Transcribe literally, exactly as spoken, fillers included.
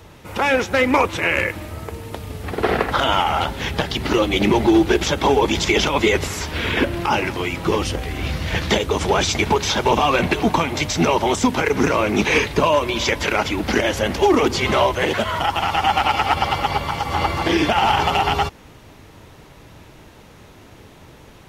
Tężnej mocy! A, taki promień mógłby przepołowić wieżowiec. Albo i gorzej. Tego właśnie potrzebowałem, by ukończyć nową superbroń. To mi się trafił prezent urodzinowy.